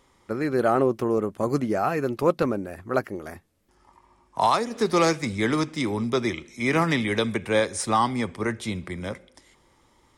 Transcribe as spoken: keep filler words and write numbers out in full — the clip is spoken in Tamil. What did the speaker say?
இது இராணுவத்தோட ஒரு பகுதியா? இதன் தோற்றம் என்ன? விளக்குங்களேன். ஆயிரத்தி தொள்ளாயிரத்தி எழுபத்தி ஒன்பதில் ஈரானில் இடம்பெற்ற இஸ்லாமிய புரட்சியின் பின்னர்